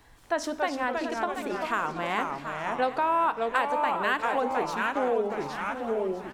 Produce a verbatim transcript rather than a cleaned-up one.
แต่ชุดแต่งงานพี่ก็ต้องสีขาวไหมแล้วก็อาจจะแต่งหน้าโทนสีชมพู